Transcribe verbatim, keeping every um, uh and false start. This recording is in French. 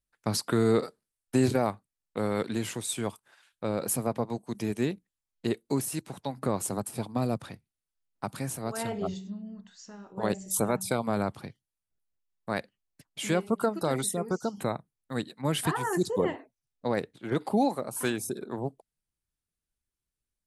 Parce que déjà, euh, les chaussures, euh, ça va pas beaucoup t'aider. Et aussi pour ton corps, ça va te faire mal après. Après, ça va te faire Ouais, les mal. genoux, tout ça. Ouais, Ouais, c'est ça va te ça. faire mal après. Ouais. Je suis un peu Mais du comme coup, toi, toi, je tu suis fais un peu comme aussi. toi. Oui, moi je fais Ah, du football. ok. Ouais, je cours, c'est, c'est,